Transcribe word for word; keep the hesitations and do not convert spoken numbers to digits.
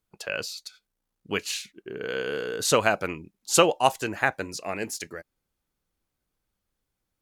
test, which uh, so happen so often happens on Instagram.